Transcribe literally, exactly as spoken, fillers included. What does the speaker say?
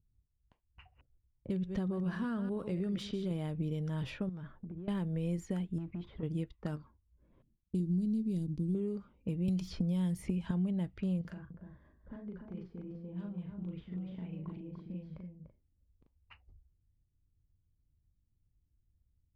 Ebitabo bihango ebi omushaija yaabaire naashoma biri aha meeza y'eibikiro ry'ebitabo. Ebimwe n'ebya bururu ebindi kinyaatsi hamwe na pinka kandi biteekyeriine hamwe buri kimwe ahaiguru y'ekindi.